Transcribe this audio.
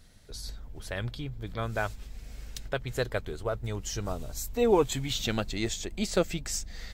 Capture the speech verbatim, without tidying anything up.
z ósemki wygląda. Tapicerka tu jest ładnie utrzymana. Z tyłu oczywiście macie jeszcze Isofix